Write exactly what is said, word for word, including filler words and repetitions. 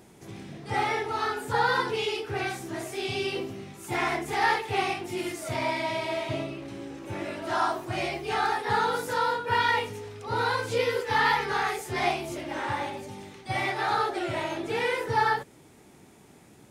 Then one foggy Christmas Eve, Santa came to say, Rudolph, with your nose so bright, won't you guide my sleigh tonight? Then all the reindeers loved